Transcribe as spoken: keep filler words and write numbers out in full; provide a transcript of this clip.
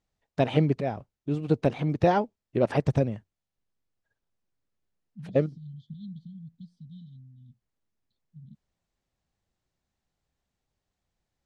التلحيم بتاعه يظبط التلحيم بتاعه، يبقى في حتة تانية. فاهم.